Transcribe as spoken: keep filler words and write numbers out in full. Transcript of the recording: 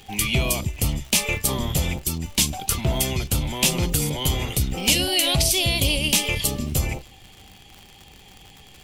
New York. Uh, come on, come on, come on. New York City.